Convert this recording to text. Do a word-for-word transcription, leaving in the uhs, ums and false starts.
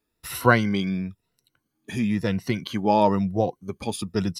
framing who you then think you are and what the possibilities